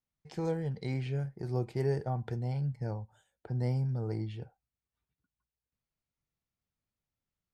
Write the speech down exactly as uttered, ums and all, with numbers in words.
Particular in Asia is located on Penang Hill, Penang, Malaysia.